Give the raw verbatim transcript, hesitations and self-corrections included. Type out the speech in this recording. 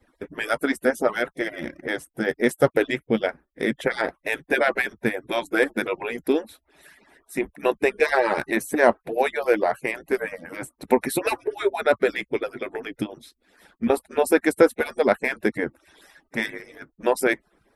Me da tristeza ver que este, esta película, hecha enteramente en dos D de los Looney Tunes, si no tenga ese apoyo de la gente, de, de- porque es una muy buena película de los Looney Tunes. No, no sé qué está esperando la gente, que, que no sé.